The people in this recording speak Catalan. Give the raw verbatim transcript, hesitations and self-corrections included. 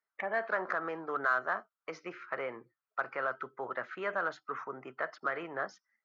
Cada trencament d'onada és diferent perquè la topografia de les profunditats marines